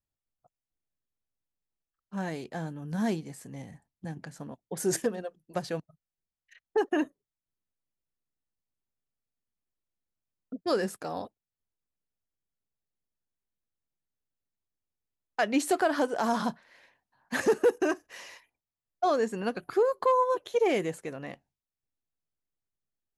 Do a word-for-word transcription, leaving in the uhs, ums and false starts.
はい、あの、ないですね。なんかその、おすすめの場所。そうですか？あ、リストからはず、ああ、そうですね。なんか空港は綺麗ですけどね。